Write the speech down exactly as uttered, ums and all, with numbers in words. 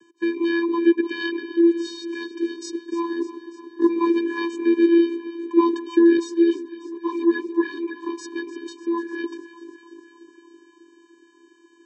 that man wanted to ban Ruth's Stanton's cigars, where more than half nudity dwelt curiously on the red brand on Spencer's forehead.